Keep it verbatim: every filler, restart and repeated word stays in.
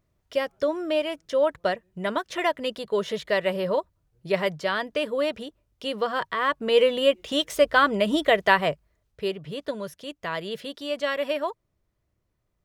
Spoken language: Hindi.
क्या तुम मेरे चोट पर नमक छिड़कने की कोशिश कर रहे हो, यह जानते हुए भी कि वह ऐप मेरे लिए ठीक से काम नहीं करता है, फिर भी तुम उसकी तारीफ ही किए जा रहे हो?